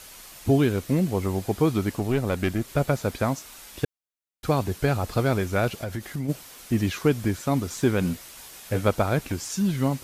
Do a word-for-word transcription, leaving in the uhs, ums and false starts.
Pour y répondre, je vous propose de découvrir la B D Papa Sapiens, qui raconte l'histoire des pères à travers les âges avec humour et les chouettes dessins de Sevani. Elle va paraître le six juin